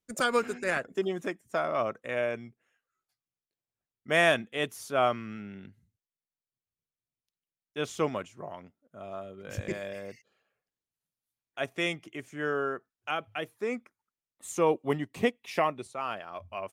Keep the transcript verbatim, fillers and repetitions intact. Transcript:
the time out at that. Didn't even take the time out. And man, it's um, there's so much wrong. Uh, and I think if you're, I, I think so. When you kick Sean Desai out of